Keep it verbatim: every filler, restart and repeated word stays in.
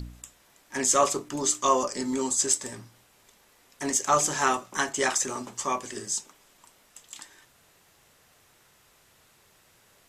and it also boosts our immune system, and it also have antioxidant properties.